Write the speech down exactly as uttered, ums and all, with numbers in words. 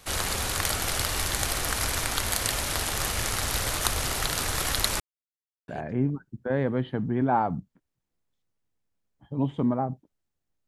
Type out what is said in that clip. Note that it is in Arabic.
لعيبه كفايه يا باشا بيلعب في نص الملعب.